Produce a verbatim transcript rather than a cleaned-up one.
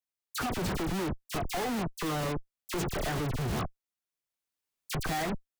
comes to you. The overflow is to everything else. Okay?